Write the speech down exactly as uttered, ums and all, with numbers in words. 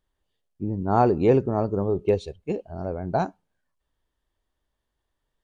இது நாலு ஏழுக்கு நாலுக்கு ரொம்ப வித்தியாசம் இருக்குது, அதனால் வேண்டாம்.